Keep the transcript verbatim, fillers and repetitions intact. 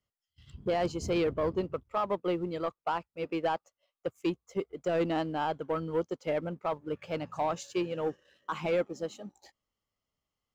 Yeah, as you say, you're building, but probably when you look back, maybe that defeat to, down in uh, the Burn Road determined probably kind of cost you, you know, a higher position.